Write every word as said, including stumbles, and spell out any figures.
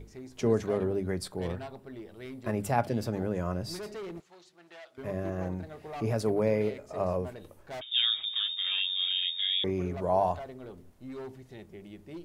George wrote a really great score, and he tapped into something really honest, and he has a way of very raw.